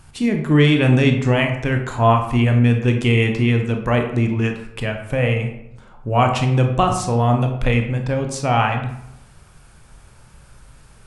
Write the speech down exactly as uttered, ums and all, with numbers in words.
He agreed, and they drank their coffee amid the gaiety of the brightly lit cafe, watching the bustle on the pavement outside.